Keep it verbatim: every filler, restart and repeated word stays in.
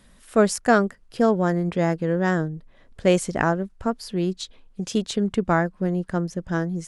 For skunk, kill one and drag it around. Place it out of pup's reach and teach him to bark when he comes upon his